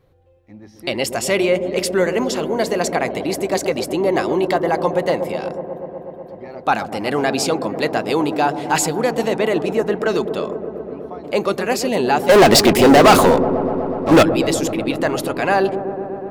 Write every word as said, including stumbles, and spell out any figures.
En esta serie exploraremos algunas de las características que distinguen a Única de la competencia. Para obtener una visión completa de Única, asegúrate de ver el vídeo del producto. Encontrarás el enlace en la descripción de abajo. No olvides suscribirte a nuestro canal